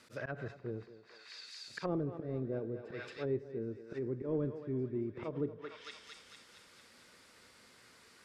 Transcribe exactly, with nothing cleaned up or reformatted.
Ephesus, a common thing that would take place is they would go into the public